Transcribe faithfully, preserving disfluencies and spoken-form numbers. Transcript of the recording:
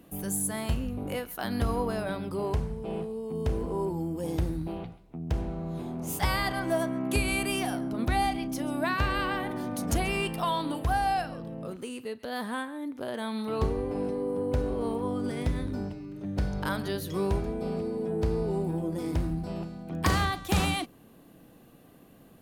It's the same if I know where I'm going. Saddle up, giddy up, I'm ready to ride, to take on the world or leave it behind. But I'm rolling, I'm just rolling.